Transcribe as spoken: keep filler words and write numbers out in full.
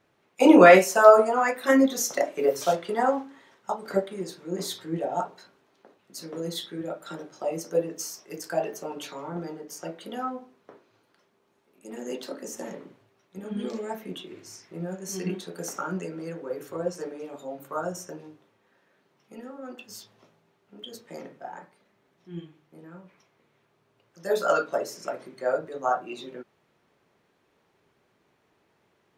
Anyway, so, you know, I kind of just stayed. It's like, you know, Albuquerque is really screwed up. It's a really screwed up kind of place, but it's it's got its own charm, and it's like, you know, you know, they took us in. You know, mm-hmm. we were refugees. You know, the city mm-hmm. took us on. They made a way for us. They made a home for us, and you know, I'm just, I'm just paying it back. Mm. You know, but there's other places I could go. It'd be a lot easier to.